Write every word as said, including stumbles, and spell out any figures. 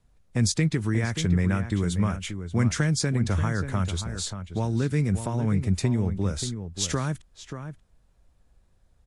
Instinctive reaction may not do as much. When transcending to higher consciousness, while living and following continual bliss, strive